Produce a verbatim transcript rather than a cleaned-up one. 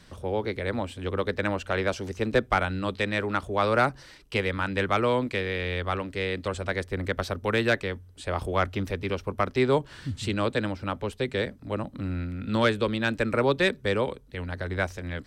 El juego que queremos. Yo creo que tenemos calidad suficiente para no tener una jugadora que demande el balón, que balón que en todos los ataques tienen que pasar por ella, que se va a jugar quince tiros por partido, uh-huh. sino tenemos una poste que, bueno, mmm, no es dominante en rebote, pero tiene una calidad en el